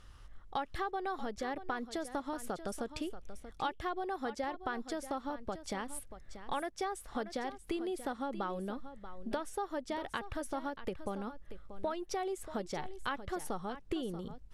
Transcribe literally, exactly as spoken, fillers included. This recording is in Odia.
ଅଠାବନ ହଜାର ପାଞ୍ଚଶହ ସତଷଠି, ଅଠାବନ ହଜାର ପାଞ୍ଚଶହ ପଚାଶ, ଅଣଚାଶ ହଜାର ତିନିଶହ ବାଉନ, ଦଶ ହଜାର ଆଠଶହ ତେପନ, ପଇଁଚାଳିଶ ହଜାର ଆଠଶହ ତିନି ।